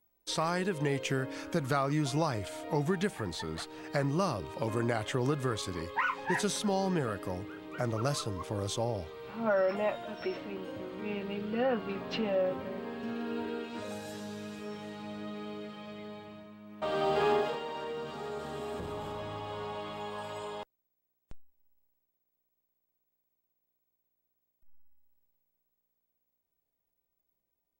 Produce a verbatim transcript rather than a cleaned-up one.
Side of nature that values life over differences and love over natural adversity. It's a small miracle and a lesson for us all. Her and that puppy seem to really love each other.